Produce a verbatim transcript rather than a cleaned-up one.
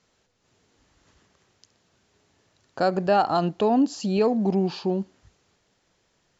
когда антон съел грушу